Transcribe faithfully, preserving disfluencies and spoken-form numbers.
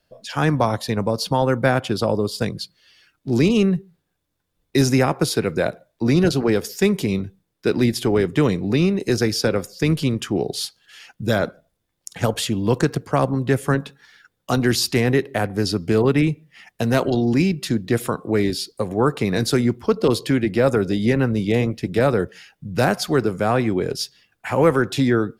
time boxing, about smaller batches, all those things. Lean is the opposite of that. Lean is a way of thinking that leads to a way of doing. Lean is a set of thinking tools that helps you look at the problem different, understand it, add visibility, and that will lead to different ways of working. And so you put those two together, the yin and the yang together, that's where the value is. However, to your